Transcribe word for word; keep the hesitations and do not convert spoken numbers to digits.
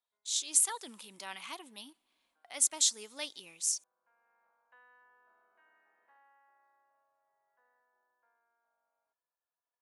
She seldom came down ahead of me, especially of late years.